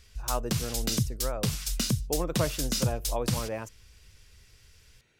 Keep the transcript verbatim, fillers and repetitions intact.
how the journal needs to grow. But one of the questions that I've always wanted to ask